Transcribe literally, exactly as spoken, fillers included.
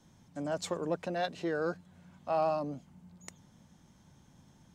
and that's what we're looking at here. Um,